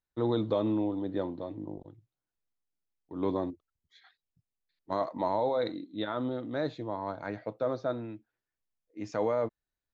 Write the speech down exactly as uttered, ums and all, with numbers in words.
الويل دان والميديوم دان واللو دان. ما ما هو يا عم ماشي، ما هو هيحطها مثلا يسواها